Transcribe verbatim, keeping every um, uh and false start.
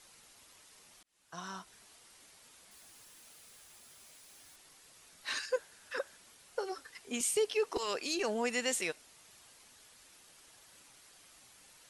아.その、一石をこう、いい思い出ですよ。